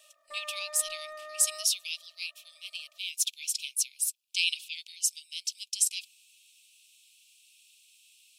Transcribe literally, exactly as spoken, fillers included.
New drugs that are increasing the survival rate for many advanced breast cancers. Dana-Farber's momentum of discovery.